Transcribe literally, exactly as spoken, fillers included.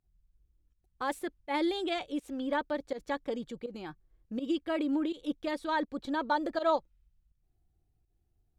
अस पैह्लें गै इस मीरा पर चर्चा करी चुके दे आं! मिगी घड़ी मुड़ी इक्कै सोआल पुच्छना बंद करो।